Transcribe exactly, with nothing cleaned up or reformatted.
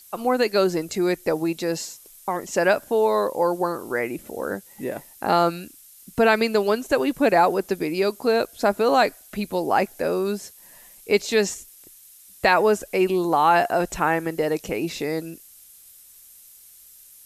more that goes into it that we just aren't set up for or weren't ready for. Yeah. Um, but I mean, the ones that we put out with the video clips, I feel like people like those. It's just, that was a lot of time and dedication